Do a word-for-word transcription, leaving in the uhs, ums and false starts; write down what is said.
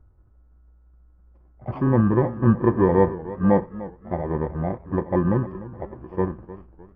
Así nombró un procurador, no para gobernar localmente a profesores.